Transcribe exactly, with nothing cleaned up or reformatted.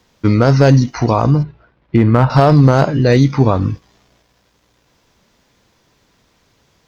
de Mavalipuram et Mahamalaipuram.